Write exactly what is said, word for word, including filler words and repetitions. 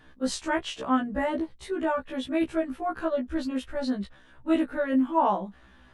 was stretched on bed, two doctors, matron, four colored prisoners present, Whitaker and Hall.